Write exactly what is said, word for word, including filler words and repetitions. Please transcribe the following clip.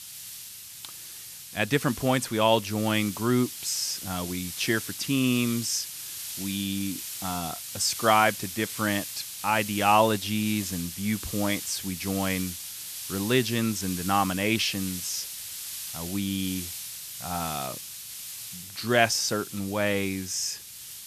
At different points, we all join groups. Uh, we cheer for teams. We uh, ascribe to different ideologies and viewpoints. We join religions and denominations. Uh, we uh, dress certain ways.